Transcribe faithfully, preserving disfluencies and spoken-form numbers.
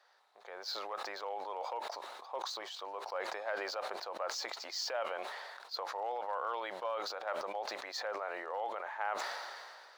Okay, this is what these old little hook, hooks used to look like. They had these up until about sixty-seven. So for all of our early bugs that have the multi-piece headliner, you're all going to have